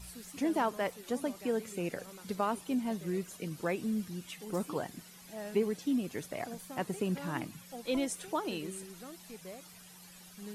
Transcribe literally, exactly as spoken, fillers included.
Turns out that, just like Felix Sater, Dvoskin has roots in Brighton Beach, Brooklyn. They were teenagers there at the same time. In his twenties,